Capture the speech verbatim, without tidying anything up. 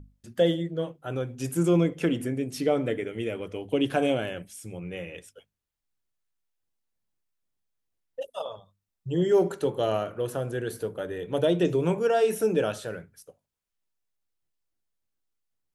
実態の、あの、実像の距離全然違うんだけど、みたいなこと起こりかねないですもんね。それニューヨークとかロサンゼルスとかで、まあ大体どのぐらい住んでらっしゃるんですか？